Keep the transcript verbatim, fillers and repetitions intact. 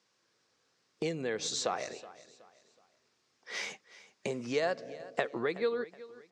in their society. And yet, at regular